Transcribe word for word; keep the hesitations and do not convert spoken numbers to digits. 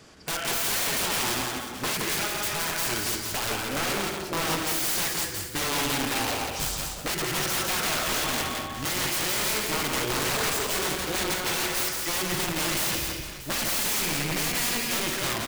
At the same time, we can cut taxes by one point six billion dollars. We can boost back our economy, maintain one of the lowest unemployment rates in the nation. We've seen median income